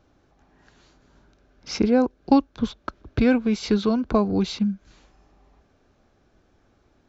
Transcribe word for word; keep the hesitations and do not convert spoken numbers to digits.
сериал отпуск первый сезон по восемь